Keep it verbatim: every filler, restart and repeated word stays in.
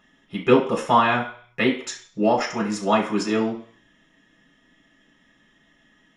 He built the fire, baked, washed when his wife was ill.